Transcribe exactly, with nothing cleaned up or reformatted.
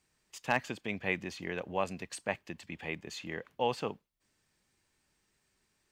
tax that's being paid this year that wasn't expected to be paid this year. Also,